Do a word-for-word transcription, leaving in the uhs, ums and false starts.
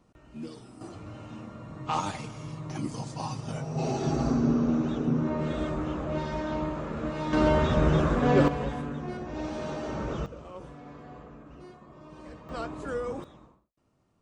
No. I am your father. No. No. It's not true.